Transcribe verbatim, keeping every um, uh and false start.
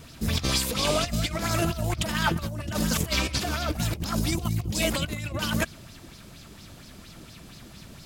So if you're running low time, loading up the same time, I'll be walking with a little rocket.